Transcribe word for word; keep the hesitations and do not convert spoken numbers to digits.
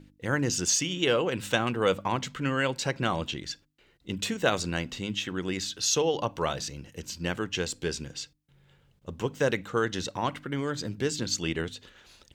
Erin is the C E O and founder of Entrepreneurial Technologies. In two thousand nineteen, she released Soul Uprising, It's Never Just Business, a book that encourages entrepreneurs and business leaders